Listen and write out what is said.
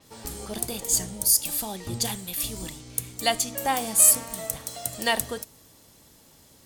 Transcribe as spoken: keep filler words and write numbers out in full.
Corteccia, muschio, foglie, gemme, fiori. La città è assopita. Narcotici.